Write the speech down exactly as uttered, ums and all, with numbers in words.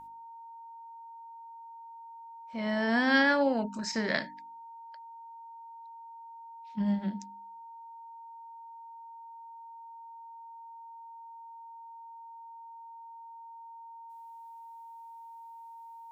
嗯，我不是人。嗯，